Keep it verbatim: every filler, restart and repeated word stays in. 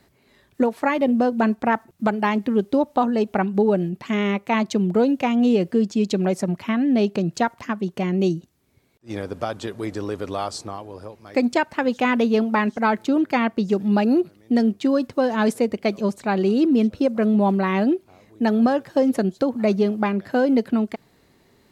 លោក Frydenberg បានប្រាប់បណ្ដាញទូរទស្សន៍ប៉ុស្តិ៍លេខnineថាការជំរុញការងារគឺជាចំណុចសំខាន់នៃកញ្ចប់ថវិកានេះYou know the budget we delivered last night will help make កញ្ចប់ថវិកាដែលយើងបានផ្ដល់ជូនកាលពីយប់មិញនឹងជួយធ្វើឲ្យសេដ្ឋកិច្ចអូស្ត្រាលីមានភាពរឹងមាំឡើងនិងមើលឃើញសន្ទុះដែលយើងបានឃើញនៅក្នុង